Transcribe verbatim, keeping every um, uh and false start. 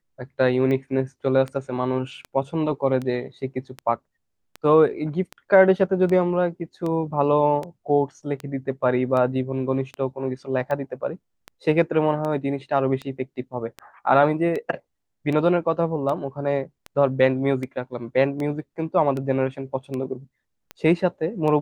একটা ইউনিকনেস চলে আসতেছে, মানুষ পছন্দ করে যে সে কিছু পাক। তো এই গিফট কার্ডের সাথে যদি আমরা কিছু ভালো কোটস লিখে দিতে পারি বা জীবন ঘনিষ্ঠ কোনো কিছু লেখা দিতে পারি, সেক্ষেত্রে মনে হয় ওই জিনিসটা আরো বেশি ইফেক্টিভ হবে। আর আমি যে বিনোদনের কথা বললাম, ওখানে ধর ব্যান্ড মিউজিক রাখলাম, ব্যান্ড মিউজিক কিন্তু আমাদের জেনারেশন পছন্দ করবে। সেই সাথে